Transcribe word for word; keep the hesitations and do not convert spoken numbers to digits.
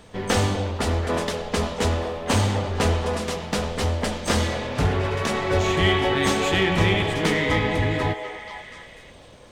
She thinks she needs me.